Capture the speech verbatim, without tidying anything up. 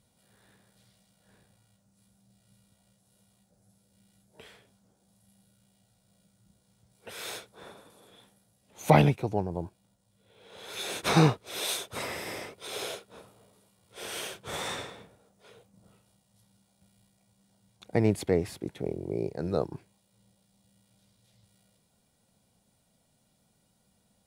Finally killed one of them. I need space between me and them.